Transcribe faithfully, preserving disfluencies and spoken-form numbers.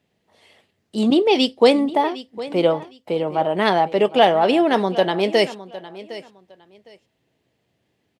Y ni me di cuenta, pero, pero para nada. Pero claro, había un amontonamiento de...